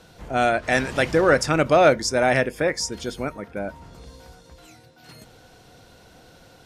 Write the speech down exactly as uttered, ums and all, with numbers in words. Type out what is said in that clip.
Uh, and like there were a ton of bugs that I had to fix that just went like that.